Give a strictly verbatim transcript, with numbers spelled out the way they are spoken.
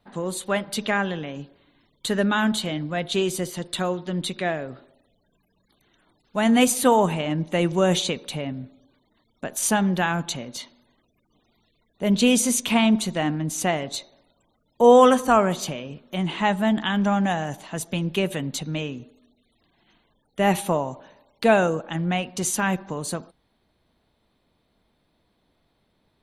disciples went to Galilee, to the mountain where Jesus had told them to go. When they saw him, they worshipped him, but some doubted. Then Jesus came to them and said, "All authority in heaven and on earth has been given to me. Therefore, go and make disciples of